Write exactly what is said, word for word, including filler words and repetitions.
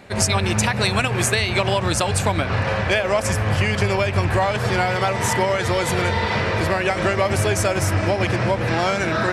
Focusing on your tackling, when it was there, you got a lot of results from it. Yeah, Ross is huge in the week on growth. You know, no matter what the score is, always going to. Because we're a young group, obviously, so just what we can, what we can learn and improve.